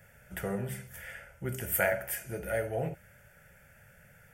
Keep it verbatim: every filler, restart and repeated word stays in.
terms with the fact that I won't